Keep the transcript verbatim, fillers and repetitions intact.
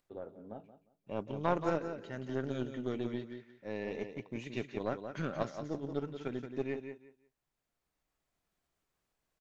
bunlar. Ya bunlar da kendilerine özgü böyle bir e, etnik müzik yapıyorlar. Aslında bunların söyledikleri